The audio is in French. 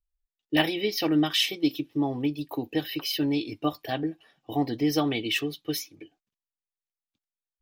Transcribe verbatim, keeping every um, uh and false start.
L'arrivée sur le marché d'équipements médicaux perfectionnés et portables rendent désormais les choses possibles.